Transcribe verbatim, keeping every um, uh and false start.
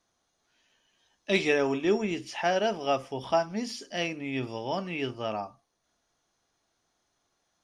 Agrawliw yettḥarab ɣef uxxam-is ayen yebɣun yeḍra.